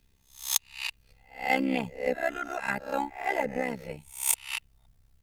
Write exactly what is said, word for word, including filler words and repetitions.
ene, teƒeɖoɖo atɔ̃, ele blaeve.